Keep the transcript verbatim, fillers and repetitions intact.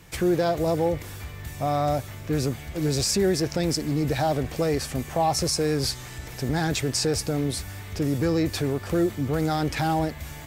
Through that level, uh, there's, a, there's a series of things that you need to have in place, from processes to management systems to the ability to recruit and bring on talent